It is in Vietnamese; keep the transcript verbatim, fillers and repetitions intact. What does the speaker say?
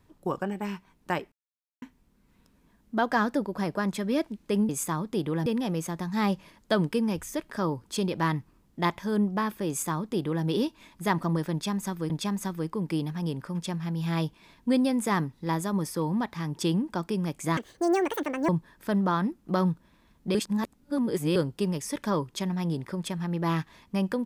của Canada tại. Báo cáo từ Cục Hải quan cho biết, tính mười sáu tỷ đô la Mỹ đến ngày mười sáu tháng hai, tổng kim ngạch xuất khẩu trên địa bàn đạt hơn ba phẩy sáu tỷ đô la Mỹ, giảm khoảng mười phần trăm so với so với cùng kỳ năm hai nghìn không trăm hai mươi hai. Nguyên nhân giảm là do một số mặt hàng chính có kim ngạch giảm, như các sản phẩm bằng phân bón, bông. Để ngăn ngừa ảnh hưởng kim ngạch xuất khẩu cho năm hai nghìn không trăm hai mươi ba, ngành công